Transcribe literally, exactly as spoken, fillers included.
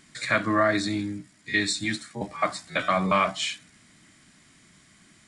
Cabaretizing is used for parts that are large.